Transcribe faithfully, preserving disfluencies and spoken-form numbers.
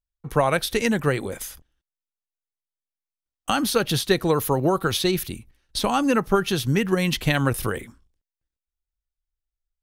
products to integrate with. I'm such a stickler for worker safety, so I'm going to purchase Mid-Range Camera three.